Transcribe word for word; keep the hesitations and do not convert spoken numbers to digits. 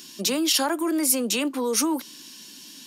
Джен шаргурнызен джен пулужу